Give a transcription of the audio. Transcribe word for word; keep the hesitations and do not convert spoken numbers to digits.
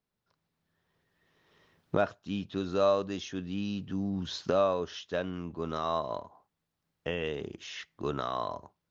وقتی تو زاده شدی دوست داشتن گناه، عشق گناه.